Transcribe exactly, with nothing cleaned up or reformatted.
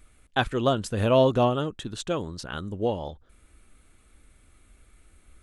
After lunch they had all gone out to the stones and the wall.